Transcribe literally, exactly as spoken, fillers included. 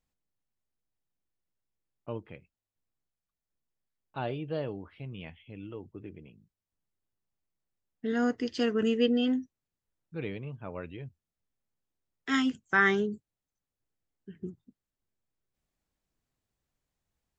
Okay. Aida Eugenia, hello, good evening. Hello, teacher, good evening. Good evening, how are you? I'm fine.